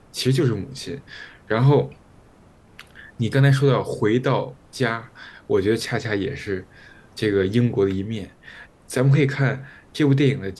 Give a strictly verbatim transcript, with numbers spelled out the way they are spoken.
其实就是母亲。然后你刚才说到回到家，我觉得恰恰也是这个英国的一面。咱们可以看这部电影的